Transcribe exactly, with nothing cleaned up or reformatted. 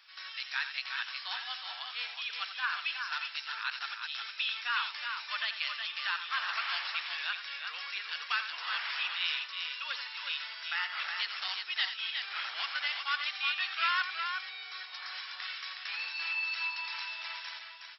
ในการแข่งขันสพส เอ ที Honda วิ่งสามสิบฐานสามัคคีปีเก้าก็ได้แก่ทีมจากภาคตะวันออกเฉียงเหนือโรงเรียนอนุบาลทุกคนทีม A ด้วยสถิติแปดสิบเจ็ดสองวินาทีขอแสดงความยินดีด้วยครับ